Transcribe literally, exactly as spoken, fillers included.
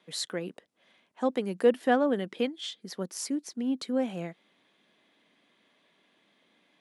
scrape. Helping a good fellow in a pinch is what suits me to a hair.